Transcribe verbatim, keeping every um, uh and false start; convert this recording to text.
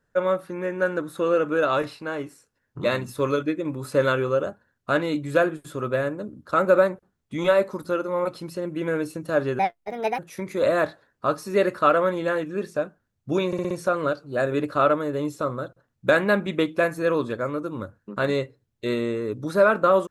Kahraman filmlerinden de bu sorulara böyle aşinayız. Yani Hmm. soruları dedim bu senaryolara. Hani güzel bir soru, beğendim. Kanka ben dünyayı kurtardım ama kimsenin bilmemesini tercih ederim. Dedim neden? Çünkü eğer haksız yere kahraman ilan edilirsem bu insanlar, yani beni kahraman eden insanlar benden bir beklentileri olacak, anladın mı? Hani e, bu sefer daha